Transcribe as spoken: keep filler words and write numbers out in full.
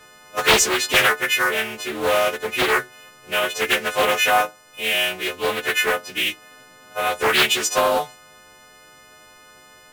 Okay, so we scan our picture into uh, the computer. Now we stick it in the Photoshop, and we have blown the picture up to be uh, thirty inches tall.